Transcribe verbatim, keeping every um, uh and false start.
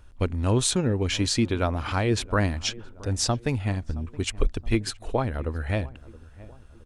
But no sooner was she seated on the highest branch than something happened which put the pigs quite out of her head.